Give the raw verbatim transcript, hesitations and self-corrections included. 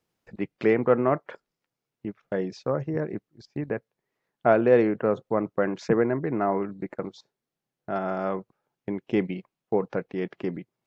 reclaimed or not. If I saw here, if you see that earlier it was one point seven M B, now it becomes uh, in K B, four thirty-eight K B.